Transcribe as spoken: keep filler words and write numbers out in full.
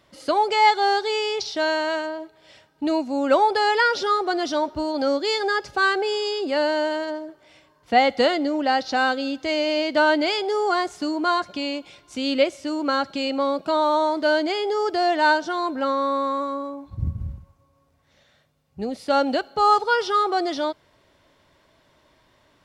Sont guère riches, nous voulons de l'argent, bonnes gens, pour nourrir notre famille. Faites-nous la charité, donnez-nous un sou marqué. Si les sous marqués manquent, donnez-nous de l'argent blanc. Nous sommes de pauvres gens, bonnes gens.